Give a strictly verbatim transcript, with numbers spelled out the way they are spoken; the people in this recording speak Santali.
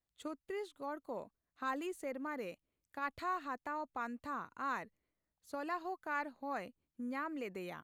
ᱪᱷᱚᱛᱛᱤᱥᱜᱚᱲ ᱠᱚ ᱦᱟᱹᱞᱤ ᱥᱮᱨᱢᱟ ᱨᱮ ᱠᱟᱴᱷᱟ ᱦᱟᱛᱟᱣ ᱯᱟᱱᱛᱷᱟ ᱟᱨ ᱥᱚᱞᱟᱦᱠᱟᱨ ᱦᱚᱸᱭ ᱧᱟᱢ ᱞᱮᱫᱮᱭᱟ ᱾